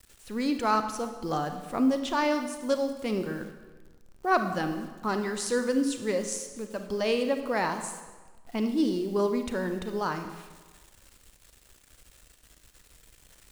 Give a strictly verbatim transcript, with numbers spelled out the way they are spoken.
three drops of blood from the child's little finger. Rub them on your servant's wrists with a blade of grass, and he will return to life.